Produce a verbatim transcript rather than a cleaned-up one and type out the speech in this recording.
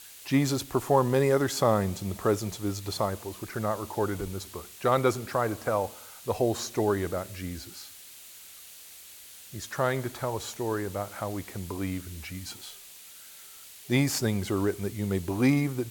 Jesus performed many other signs in the presence of his disciples, which are not recorded in this book. John doesn't try to tell the whole story about Jesus. He's trying to tell a story about how we can believe in Jesus. These things are written that you may believe that